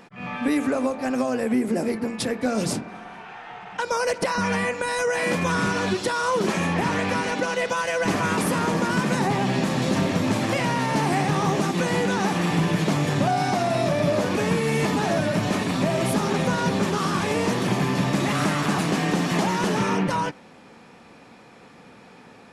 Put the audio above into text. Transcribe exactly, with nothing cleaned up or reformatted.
Vive le rock'n'roll et vive les rhythm checkers. I'm on the down in Mary, follow the town. Every got a bloody body, red my soul, my man. Yeah, oh my baby. Oh, baby. It's all about the mind. Yeah, oh, Lord,